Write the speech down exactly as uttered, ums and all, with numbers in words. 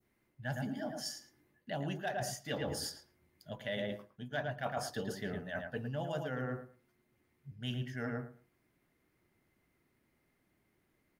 Nothing else. Now, we've got stills, okay? We've got a couple stills here and there, but no other major